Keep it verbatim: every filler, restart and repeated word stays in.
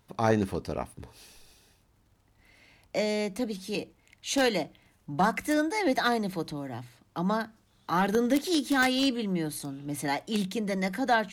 Aynı fotoğraf mı? Ee, tabii ki şöyle baktığında evet aynı fotoğraf ama ardındaki hikayeyi bilmiyorsun. Mesela ilkinde ne kadar